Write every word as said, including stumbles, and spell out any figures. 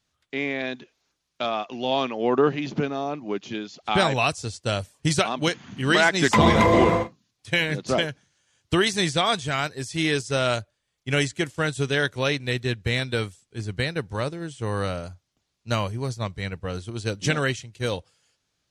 and uh, Law and Order he's been on, which is – He's been on lots of stuff. He's on, wait, the reason he's on, That's right. The reason he's on, John, is he is uh, – you know, he's good friends with Eric Layden. They did Band of – is it Band of Brothers or uh, – no, he wasn't on Band of Brothers. It was a Generation yeah. Kill.